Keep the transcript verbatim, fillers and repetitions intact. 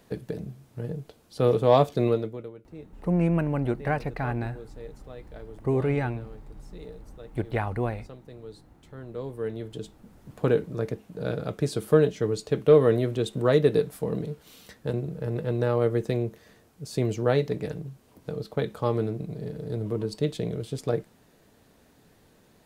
they've been, right? So so often when the Buddha would teach พรุ่งนี้มันวันหยุดราชการนะรู้หรือยังหยุดยาวด้วย something was turned over and you've just put it like a a piece of furniture was tipped over and you've just righted it for me and and and now everything seems right again. That was quite common in in the Buddha's teaching. It was just like